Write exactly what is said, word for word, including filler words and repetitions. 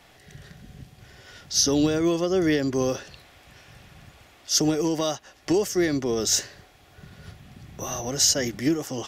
Somewhere over the rainbow, somewhere over both rainbows. Wow, what a sight, beautiful.